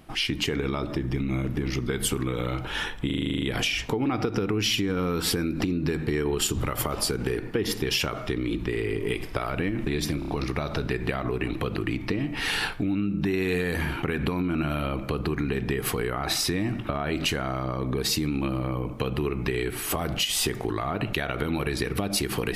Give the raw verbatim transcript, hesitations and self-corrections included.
și celelalte din, din județul Iași. Comuna Tătăruși se întinde pe o suprafață de peste șapte mii de hectare, este înconjurată de dealuri împădurite, unde predomină pădurile de făioase. Aici găsim păduri de fagi seculari, chiar avem o rezervație forestală